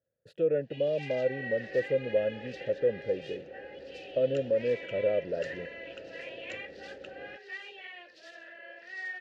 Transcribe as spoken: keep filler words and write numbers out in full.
રેસ્ટોરન્ટમાં મારી મનપસંદ વાનગી ખતમ થઈ ગઈ અને મને ખરાબ લાગ્યું.